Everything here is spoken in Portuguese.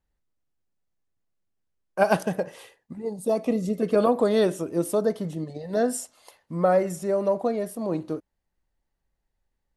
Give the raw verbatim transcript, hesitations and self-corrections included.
Menino, você acredita que eu não conheço? Eu sou daqui de Minas, mas eu não conheço muito.